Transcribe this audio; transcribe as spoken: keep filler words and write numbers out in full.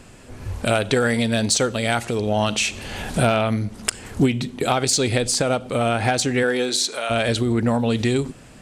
uh, during and then certainly after the launch. Um, we obviously had set up uh, hazard areas uh, as we would normally do.